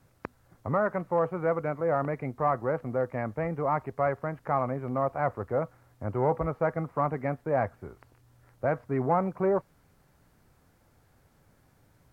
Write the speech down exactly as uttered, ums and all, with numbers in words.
American forces evidently are making progress in their campaign to occupy French colonies in North Africa and to open a second front against the Axis. That's the one clear